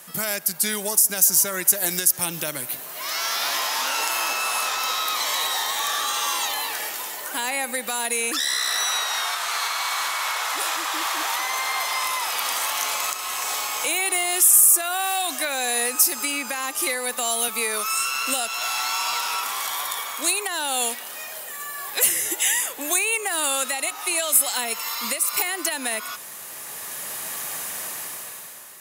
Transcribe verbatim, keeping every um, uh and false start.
Prepared to do what's necessary to end this pandemic. Hi, everybody. It is so good to be back here with all of you. Look, we know, we know that it feels like this pandemic